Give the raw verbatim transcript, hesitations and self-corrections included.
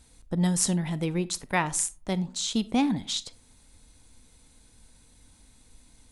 But no sooner had they reached the grass than she vanished.